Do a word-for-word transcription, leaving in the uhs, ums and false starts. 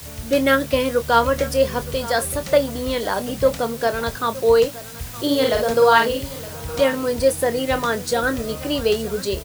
बिना कंहिं रुकावट जे हफ़्ते जा सत ई ॾींहं लाॻीतो कम करण खां पोइ ईअं लॻंदो आहे ॼण मुंहिंजे शरीर मां जान निकिरी वई हुजे।